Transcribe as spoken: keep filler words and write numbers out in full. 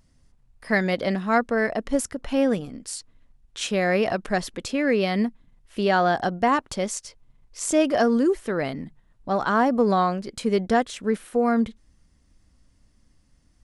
Kermit and Harper Episcopalians, Cherry a Presbyterian, Fiala a Baptist, Sig a Lutheran, while I belonged to the Dutch Reformed